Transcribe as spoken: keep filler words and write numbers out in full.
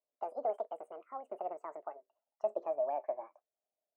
Does egoistic businessmen always consider themselves important just because they wear a cravat?